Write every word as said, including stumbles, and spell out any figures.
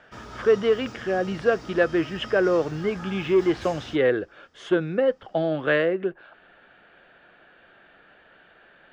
Frédéric réalisa qu'il avait jusqu'alors négligé l'essentiel, se mettre en règle